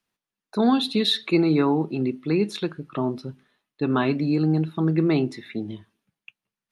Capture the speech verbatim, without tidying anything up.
Tongersdeis kinne jo yn de pleatslike krante de meidielingen fan de gemeente fine.